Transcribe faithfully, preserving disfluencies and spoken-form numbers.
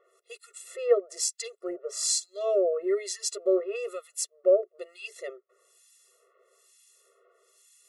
He could feel distinctly the slow, irresistible heave of its bulk beneath him.